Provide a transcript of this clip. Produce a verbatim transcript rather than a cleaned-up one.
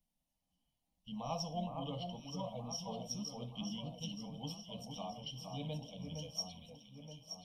Die Maserung oder Struktur eines Holzes wird gelegentlich bewusst als grafisches Element eingesetzt.